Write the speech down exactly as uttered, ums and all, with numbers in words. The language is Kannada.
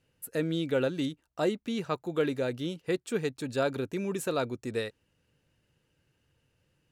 ಎಂಇಗಳಲ್ಲಿ ಐಪಿ ಹಕ್ಕುಗಳಿಗಾಗಿ ಹೆಚ್ಚು ಹೆಚ್ಚು ಜಾಗೃತಿ ಮೂಡಿಸಲಾಗುತ್ತಿದೆ.